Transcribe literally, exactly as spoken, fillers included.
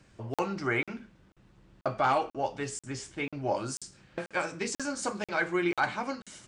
wondering about what this this thing was. Uh, this isn't something I've really, I haven't